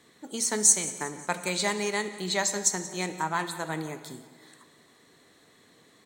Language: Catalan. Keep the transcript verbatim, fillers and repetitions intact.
I se'n senten, perquè ja n'eren i ja se'n sentien abans de venir aquí.